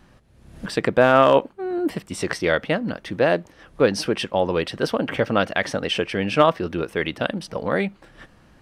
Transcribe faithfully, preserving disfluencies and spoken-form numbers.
Looks like about fifty, sixty R P M, not too bad. Go ahead and switch it all the way to this one. Careful not to accidentally shut your engine off. You'll do it thirty times, don't worry.